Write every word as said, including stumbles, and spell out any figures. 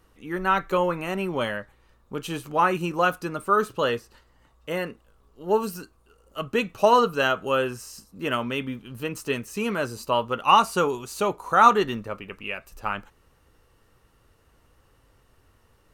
You're not going anywhere, which is why he left in the first place. And what was a big part of that was, you know, maybe Vince didn't see him as a star, but also it was so crowded in W W E at the time.